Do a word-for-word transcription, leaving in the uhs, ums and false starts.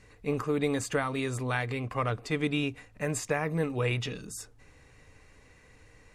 including Australia's lagging productivity and stagnant wages.